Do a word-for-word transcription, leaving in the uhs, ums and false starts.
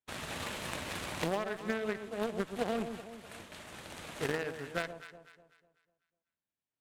The water's nearly overflowing. It is, exactly.